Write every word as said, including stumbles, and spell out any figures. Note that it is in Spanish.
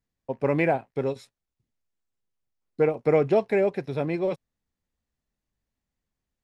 O- pero mira, pero, pero, pero yo creo que tus amigos